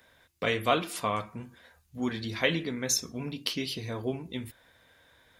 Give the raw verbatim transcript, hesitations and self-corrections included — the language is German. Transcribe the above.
Bei Wallfahrten wurde die Heilige Messe um die Kirche herum im